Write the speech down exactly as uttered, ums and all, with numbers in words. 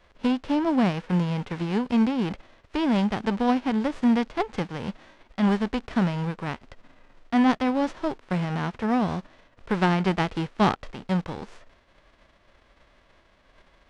He came away from the interview, indeed, feeling that the boy had listened attentively and with a becoming regret, and that there was hope for him after all, provided that he fought the impulse.